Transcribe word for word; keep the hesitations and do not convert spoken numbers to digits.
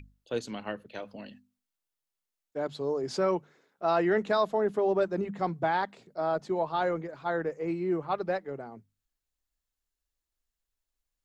place in my heart for California. Absolutely. So uh, you're in California for a little bit, then you come back uh, to Ohio and get hired at A U. How did that go down?